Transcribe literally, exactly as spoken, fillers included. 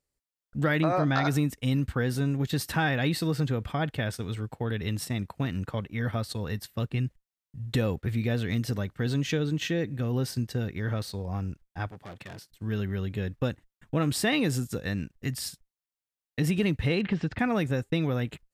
Writing uh, for magazines I, in prison, which is tight. I used to listen to a podcast that was recorded in San Quentin called Ear Hustle. It's fucking dope. If you guys are into like prison shows and shit, go listen to Ear Hustle on Apple Podcasts. It's really, really good. But what I'm saying is, it's and it's is he getting paid? Because it's kind of like that thing where like